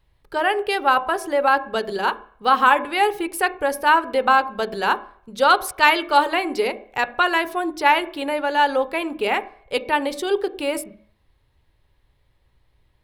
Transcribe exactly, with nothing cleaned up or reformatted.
करणकेँ वापस लेबाक बदला वा हार्डवेयर फिक्सक प्रस्ताव देबाक बदला जॉब्स काल्हि कहलनि जे एप्पल आईफोन चारि कीनयवला लोकनिकेँ एकटा निःशुल्क केस